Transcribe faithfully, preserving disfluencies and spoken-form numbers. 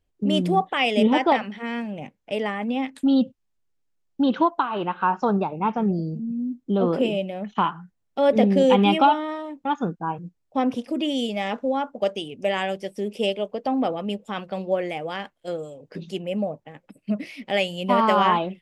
มีอืมทั่วไปเลยป้าหรือถ้าเกิดตามห้างเนี่ยไอ้ร้านเนี้ยมีมีทั่วไปนะคะส่วนใหญ่น่าจะมีอืมเลโอเคยเนอะค่ะเอออืมแต่คืออันเนี้ยก็พี่ว่าน่าสนใจความคิดเขาดีนะเพราะว่าปกติเวลาเราจะซื้อเค้กเราก็ต้องแบบว่ามีความกังวลแหละว่าเออคือกินไม่หมดอะอะไรอย่างงี้ใชเนอะแต่ว่า่